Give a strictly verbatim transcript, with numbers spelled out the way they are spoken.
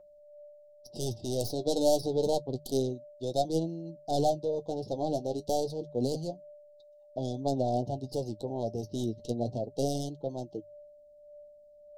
Sí, sí, eso es verdad, eso es verdad, porque yo también hablando, cuando estamos hablando ahorita de eso del colegio, a mí me mandaban sándwiches así como vos decís, que en la sartén, con mantequilla